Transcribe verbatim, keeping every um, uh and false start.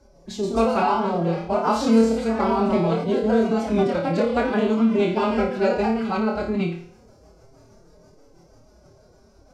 शुक्र खराब ना हो जाए। और आप समझ सकते हैं कमाल की बात, ये पूरे दस दिन चलता है जब तक हम लोग ब्रेक डाउन करते रहते हैं, खाना तक नहीं।